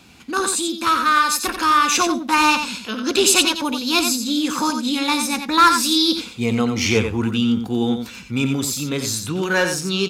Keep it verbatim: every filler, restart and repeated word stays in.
Nosí, tahá, strká, šoupe, když se někudy jezdí, chodí, leze, plazí. Jenomže, Hurvínku, my musíme zdůraznit,